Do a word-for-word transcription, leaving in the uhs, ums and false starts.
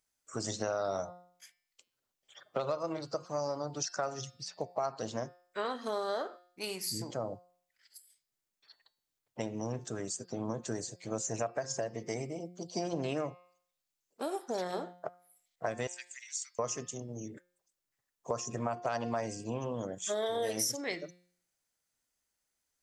Coisas da. Provavelmente eu tô falando dos casos de psicopatas, né? Aham, isso. Então, tem muito isso, tem muito isso, que você já percebe desde pequenininho. Aham. Às vezes a criança gosta de, gosta de matar animaizinhos, e Ah, aí isso você mesmo.